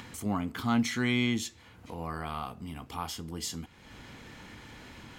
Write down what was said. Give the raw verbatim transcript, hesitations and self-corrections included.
foreign countries or, uh, you know, possibly some